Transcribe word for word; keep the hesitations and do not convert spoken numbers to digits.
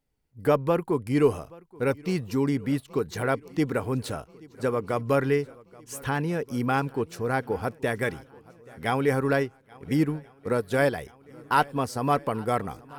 गब्बरको गिरोह र ती जोडीबिचको झडप तीव्र हुन्छ जब गब्बरले स्थानीय इमामको छोराको हत्या गरी गाउँलेहरूलाई वीरु र जयलाई आत्मसमर्पण गर्न